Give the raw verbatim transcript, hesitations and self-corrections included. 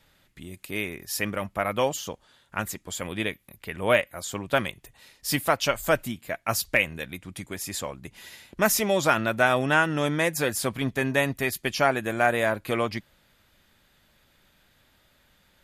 che sembra un paradosso, anzi possiamo dire che lo è assolutamente, si faccia fatica a spenderli tutti questi soldi. Massimo Osanna da un anno e mezzo è il sovrintendente speciale dell'area archeologica